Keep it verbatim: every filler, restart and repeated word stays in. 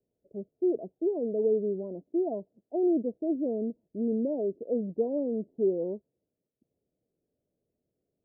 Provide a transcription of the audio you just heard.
pursuit of feeling the way we want to feel, any decision we make is going to